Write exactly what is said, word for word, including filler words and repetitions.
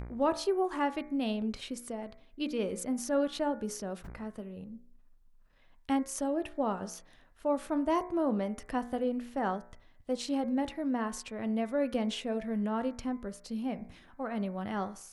"What you will have it named," she said, "it is, and so it shall be so for Catherine." And so it was, for from that moment Catherine felt that she had met her master and never again showed her naughty tempers to him or anyone else.